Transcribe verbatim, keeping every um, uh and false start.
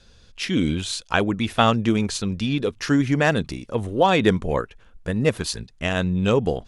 Choose, I would be found doing some deed of true humanity, of wide import, beneficent and noble.